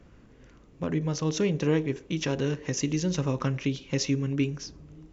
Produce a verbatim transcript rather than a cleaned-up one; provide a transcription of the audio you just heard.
but we must also interact with each other as citizens of our country as human beings